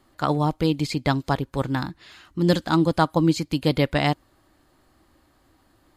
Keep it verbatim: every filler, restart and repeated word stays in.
K U H P di sidang paripurna. Menurut anggota Komisi tiga D P R,